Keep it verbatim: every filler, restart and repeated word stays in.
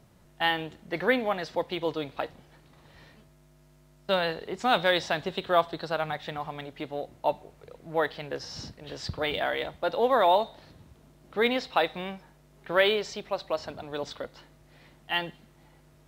and the green one is for people doing Python. So it's not a very scientific graph because I don't actually know how many people work in this in this gray area. But overall, green is Python, gray is C plus plus and Unreal Script. And